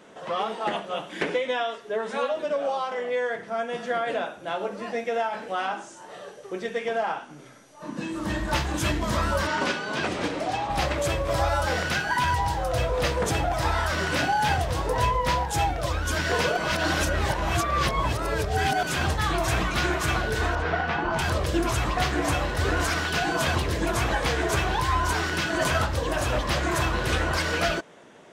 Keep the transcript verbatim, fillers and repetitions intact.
Okay, now there's a little bit of water here. It kind of dried up. Now, what did you think of that, class? What did you think of that?